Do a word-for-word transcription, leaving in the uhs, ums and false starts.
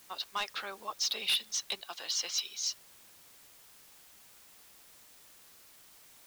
not microwatt stations in other cities.